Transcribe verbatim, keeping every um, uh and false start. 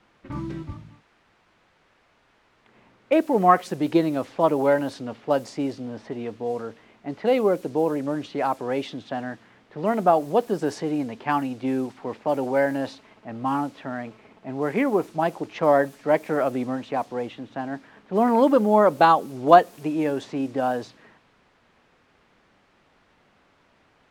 April marks the beginning of flood awareness and the flood season in the City of Boulder, and today we're at the Boulder Emergency Operations Center to learn about what does the city and the county do for flood awareness and monitoring. And we're here with Michael Chard, Director of the Emergency Operations Center, to learn a little bit more about what the E O C does.